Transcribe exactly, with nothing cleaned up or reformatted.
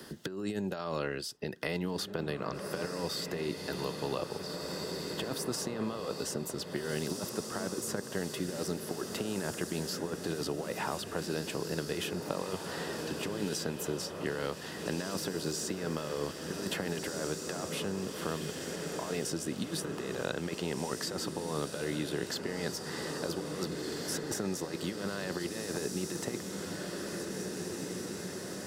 billion dollars in annual spending on federal, state, and local levels. Jeff's the C M O at the Census Bureau, and he left the private sector in two thousand fourteen after being selected as a White House Presidential Innovation Fellow to join the Census Bureau, and now serves as C M O, really trying to drive adoption from audiences that use the data and making it more accessible and a better user experience, as well as citizens like you and I every day that need to take